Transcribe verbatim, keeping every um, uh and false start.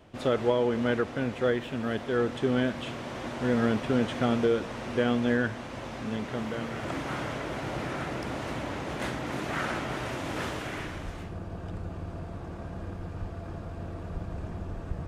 Inside wall, we made our penetration right there with two inch. We're gonna run two inch conduit down there and then come down there.